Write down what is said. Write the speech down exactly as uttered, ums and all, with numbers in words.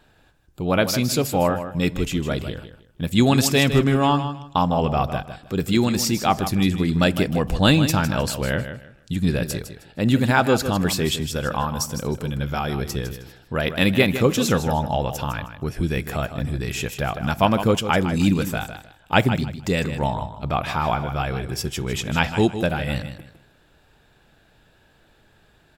But what I've seen so far may put you right here. And if you want to stay and prove me wrong, I'm all about that. But if you want to seek opportunities where you might get more playing time elsewhere, you can do that too. And you can have those conversations that are honest and open and evaluative, right? And again, coaches are wrong all the time with who they cut and who they shift out. And if I'm a coach, I lead with that. I could be dead wrong about how I've evaluated the situation, and I hope that I am.